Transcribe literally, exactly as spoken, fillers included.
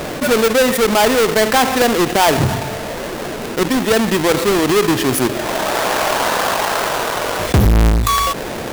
Se lever, il se marie au vingt-quatrième étage. Et puis ils viennent divorcer au rez-de-chaussée.